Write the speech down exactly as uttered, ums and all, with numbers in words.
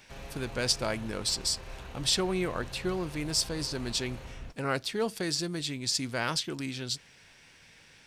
for the best diagnosis. I'm showing you arterial and venous phase imaging. In arterial phase imaging, you see vascular lesions